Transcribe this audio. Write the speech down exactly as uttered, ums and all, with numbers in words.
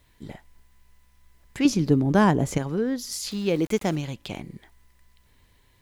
Puis il demanda à la serveuse si elle était américaine.